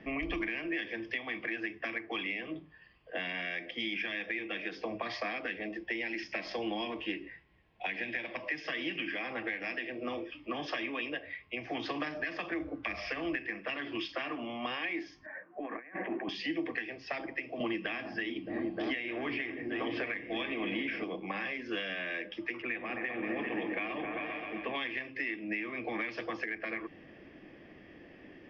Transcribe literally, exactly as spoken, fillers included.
muito grande. A gente tem uma empresa que está recolhendo, uh, que já veio da gestão passada. A gente tem a licitação nova que a gente era para ter saído já, na verdade, a gente não, não saiu ainda em função da, dessa preocupação de tentar ajustar o mais correto possível, porque a gente sabe que tem comunidades aí que aí hoje não se recolhem o lixo, mas uh, que tem que levar até um outro local. Então a gente, eu em conversa com a secretária